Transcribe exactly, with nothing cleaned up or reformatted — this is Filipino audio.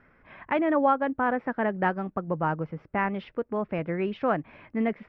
ay nanawagan para sa karagdagang pagbabago sa Spanish Football Federation na nagsasabi